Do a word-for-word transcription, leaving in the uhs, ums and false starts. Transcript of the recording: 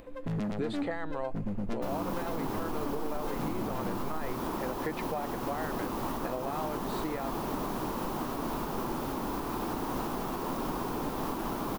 This camera will automatically turn those little L E Ds on at night in a pitch black environment and allow it to see out